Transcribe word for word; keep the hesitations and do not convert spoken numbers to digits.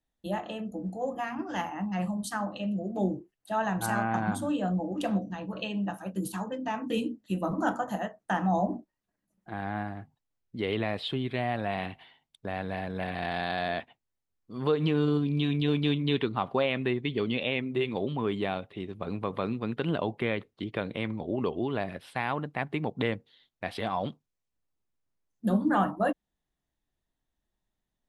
thì em cũng cố gắng là ngày hôm sau em ngủ bù, cho làm sao tổng số À, giờ ngủ trong một ngày của em là phải từ sáu đến tám tiếng thì vẫn là có thể tạm ổn. à, vậy là suy ra là là là là với như như như như như trường hợp của em đi, ví dụ như em đi ngủ mười giờ thì vẫn vẫn vẫn vẫn tính là ok, chỉ cần em ngủ đủ là sáu đến tám tiếng một đêm là sẽ ổn. Đúng rồi, với